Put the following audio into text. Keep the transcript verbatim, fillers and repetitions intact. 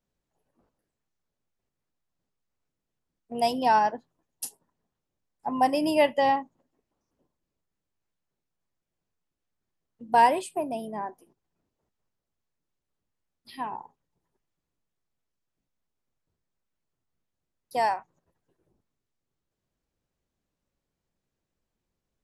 नहीं यार, अब मन ही नहीं करता है। बारिश में नहीं नहाती। हाँ। क्या?